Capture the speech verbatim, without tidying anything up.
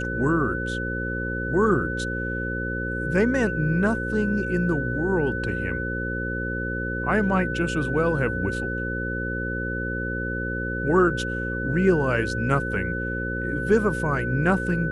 words. Words. They meant nothing in the world to him. I might just as well have whistled. Words realize nothing, vivify nothing